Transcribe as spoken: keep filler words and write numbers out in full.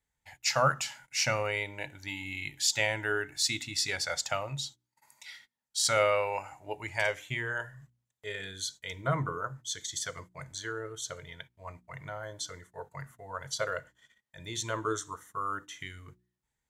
chart showing the standard C T C S S tones. So what we have here is a number, sixty-seven point zero, seventy-one point nine, seventy-four point four, and et cetera. And these numbers refer to